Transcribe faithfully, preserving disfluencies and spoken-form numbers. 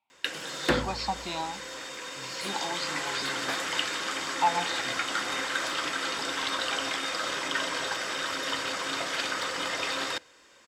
soixante et un zéro zéro zéro à l'entrée.